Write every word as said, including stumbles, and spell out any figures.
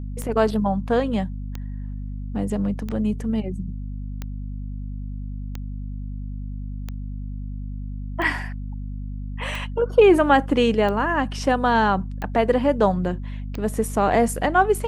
Você gosta de montanha, mas é muito bonito mesmo. Eu fiz uma trilha lá que chama a Pedra Redonda, que você só é, é novecentos